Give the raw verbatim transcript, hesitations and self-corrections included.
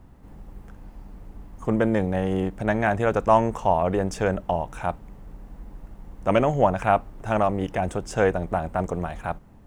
คุณเป็นหนึ่งในพนักงานที่เราจะต้องขอเรียนเชิญออกครับแต่ไม่ต้องห่วงนะครับทางเรามีการชดเชยต่างๆตามกฎหมายครับ